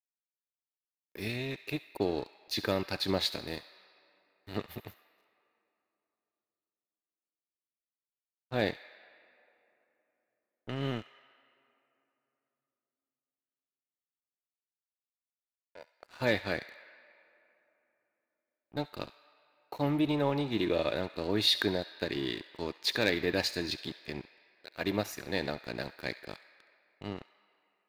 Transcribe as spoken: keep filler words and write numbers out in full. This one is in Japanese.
えー、結構時間経ちましたね。はい。うん。はいはい。なんか、コンビニのおにぎりがなんか美味しくなったり、こう力入れ出した時期ってありますよね。なんか何回か。うん。